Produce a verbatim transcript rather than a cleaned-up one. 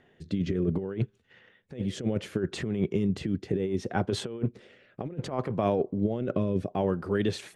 D J Ligori. Thank you so much for tuning into today's episode. I'm going to talk about one of our greatest